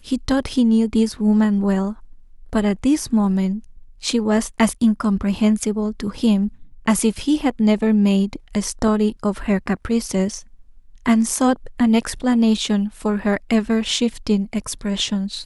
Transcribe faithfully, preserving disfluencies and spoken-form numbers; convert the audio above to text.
He thought he knew this woman well, but at this moment she was as incomprehensible to him as if he had never made a study of her caprices and sought an explanation for her ever-shifting expressions.